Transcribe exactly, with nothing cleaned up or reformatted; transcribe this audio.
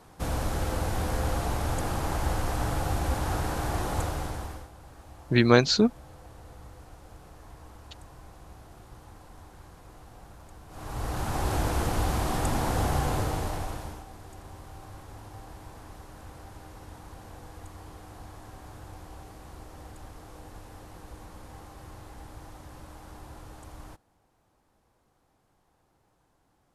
Wie meinst du?